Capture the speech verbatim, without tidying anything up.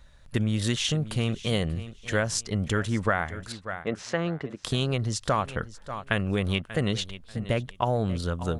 The musician came in, dressed in dirty rags, and sang to the king and his daughter, and when he had finished, he begged alms of them.